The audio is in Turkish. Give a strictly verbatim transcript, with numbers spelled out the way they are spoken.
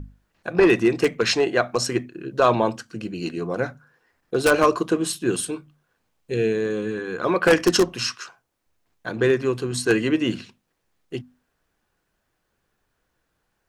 Yani belediyenin tek başına yapması daha mantıklı gibi geliyor bana. Özel halk otobüsü diyorsun. Ee, ama kalite çok düşük. Yani belediye otobüsleri gibi değil. E,